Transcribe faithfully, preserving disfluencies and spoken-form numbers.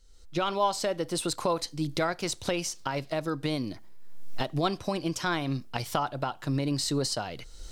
John Wall said that this was, quote, the darkest place I've ever been. At one point in time, I thought about committing suicide.